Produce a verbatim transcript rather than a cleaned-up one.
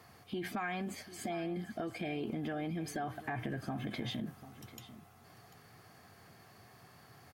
He finds Sang okay, enjoying himself after the competition.